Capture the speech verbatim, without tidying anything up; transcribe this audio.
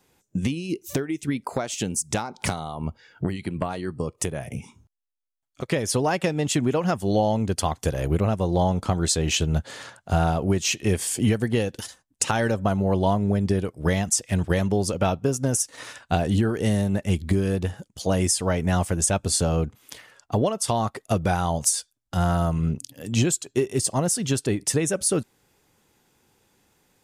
the thirty-three questions dot com, where you can buy your book today. Okay, so like I mentioned, we don't have long to talk today. We don't have a long conversation, uh, which if you ever get tired of my more long-winded rants and rambles about business, uh, you're in a good place right now for this episode. I want to talk about um, just, it's honestly just a, today's episode